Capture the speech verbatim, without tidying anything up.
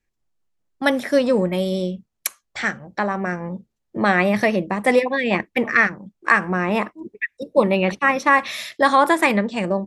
มันคืออยู่ในถังกะละมังไม้อะเคยเห็นปะจะเรียกว่าไงอะเป็นอ่างอ่างไม้อะแบบญี่ปุ่นอะไรเงี้ยใช่ใช่แล้วเขาจะใส่น้ำแข็งลง